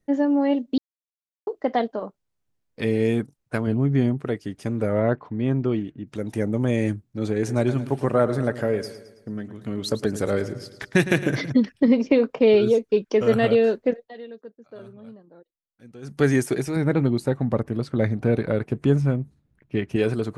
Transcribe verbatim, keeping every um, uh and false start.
Samuel, bien, ¿qué tal todo? Eh, también muy bien por aquí que andaba comiendo y, y planteándome, no sé, escenarios un poco raros en la cabeza, que me, que me gusta pensar a veces. Ok, Entonces, ok, ¿qué ajá, escenario, qué escenario loco te estabas ajá. imaginando ahora? Entonces, pues, y esto- estos escenarios me gusta compartirlos con la gente a ver, a ver qué piensan, qué, qué ya se les